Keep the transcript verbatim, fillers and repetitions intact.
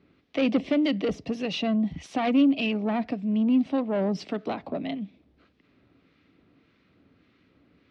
They defended this position, citing a lack of meaningful roles for Black women.